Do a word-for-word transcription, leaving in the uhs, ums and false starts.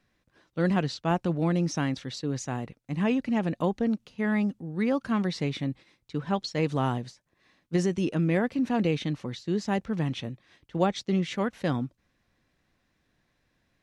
Learn how to spot the warning signs for suicide and how you can have an open, caring, real conversation to help save lives. Visit the American Foundation for Suicide Prevention to watch the new short film,